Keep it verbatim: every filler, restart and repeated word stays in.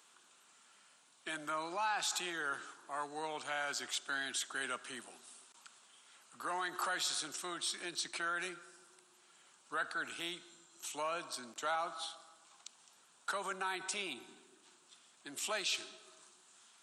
In the last year, our world has experienced great upheaval. A growing crisis in food insecurity, record heat, floods, and droughts, COVID nineteen, inflation,